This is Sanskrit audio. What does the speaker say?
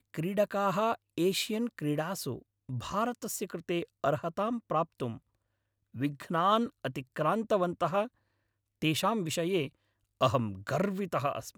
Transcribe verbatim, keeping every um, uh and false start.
क्रीडकाः एशियन्क्रीडासु भारतस्य कृते अर्हतां प्राप्तुं विघ्नान् अतिक्रान्तवन्तः तेषां विषये अहं गर्वितः अस्मि।